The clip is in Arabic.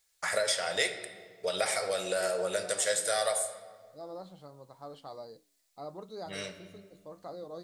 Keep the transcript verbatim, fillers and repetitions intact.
ما احرقش عليك ولا ح... ولا ولا انت مش عايز تعرف؟ لا بلاش عشان ما تحرش عليا. انا برضو يعني كان في فيلم اتفرجت عليه قريب